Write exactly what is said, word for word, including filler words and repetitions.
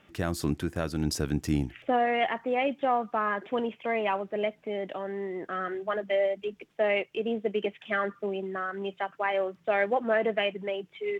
Council in two thousand seventeen? So at the age of uh, twenty-three, I was elected on um, one of the big, so it is the biggest council in um, New South Wales. So what motivated me to